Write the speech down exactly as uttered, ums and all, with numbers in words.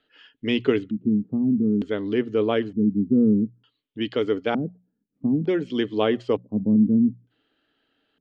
Makers became founders and lived the lives they deserve. Because of that, founders live lives of abundance,